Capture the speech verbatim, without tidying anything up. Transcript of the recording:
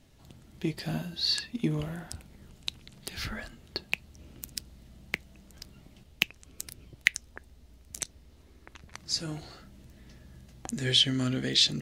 because you are different. So, there's your motivation